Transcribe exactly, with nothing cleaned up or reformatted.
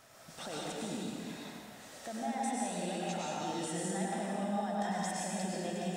Plate E. The mass of an electron is nine point one one times ten to the negative